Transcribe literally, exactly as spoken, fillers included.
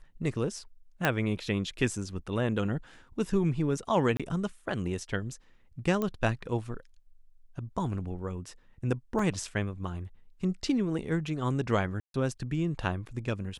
Nicholas, having exchanged kisses with the landowner, with whom he was already on the friendliest terms, galloped back over abominable roads in the brightest frame of mind, continually urging on the driver so as to be in time for the governor's